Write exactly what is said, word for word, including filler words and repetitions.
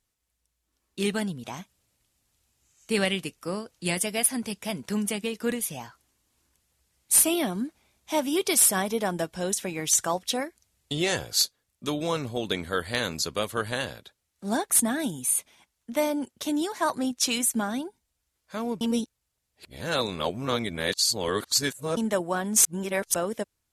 일 번입니다. 대화를 듣고 여자가 선택한 동작을 고르세요. Sam, have you decided on the pose for your sculpture? Yes, the one holding her hands above her head. Looks nice. Then can you help me choose mine? How about me? In the ones near both of